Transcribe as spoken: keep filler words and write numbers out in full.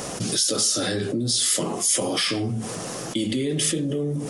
ist das Verhältnis von Forschung, Ideenfindung